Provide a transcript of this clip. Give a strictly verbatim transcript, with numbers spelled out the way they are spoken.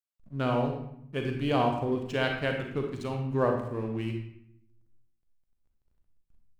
No, it'd be awful if Jack had to cook his own grub for a week.